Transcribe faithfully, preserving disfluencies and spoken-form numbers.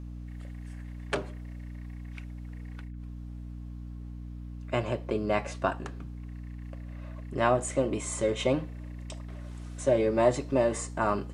and hit the next button. Now it's going to be searching. So your magic mouse um,